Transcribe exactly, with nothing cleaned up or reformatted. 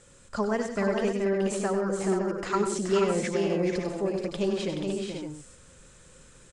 Colette is barricaded in the cellar with concierge ran away to the fortifications.